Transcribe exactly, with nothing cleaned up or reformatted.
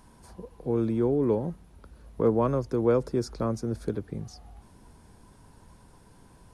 Oleolo were one of the wealthiest clans in the Philippines.